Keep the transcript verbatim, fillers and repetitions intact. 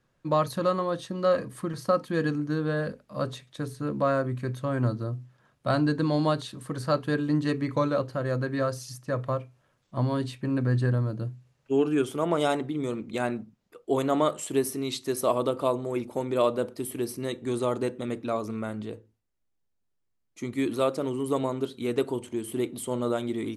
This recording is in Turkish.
Barcelona maçında fırsat verildi ve açıkçası baya bir kötü oynadı. Ben dedim o maç fırsat verilince bir gol atar ya da bir asist yapar. Ama hiçbirini beceremedi. Doğru diyorsun ama yani bilmiyorum yani oynama süresini işte sahada kalma o ilk on bire adapte süresini göz ardı etmemek lazım bence. Çünkü zaten uzun zamandır yedek oturuyor sürekli sonradan giriyor